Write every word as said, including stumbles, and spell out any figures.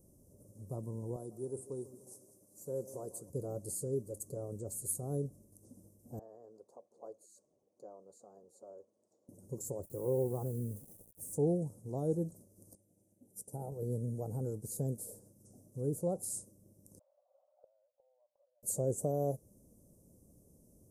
bubbling away beautifully. Third plate's a bit hard to see, but that's going just the same. And the top plate's going the same. So looks like they're all running full, loaded. It's currently in one hundred percent reflux so far.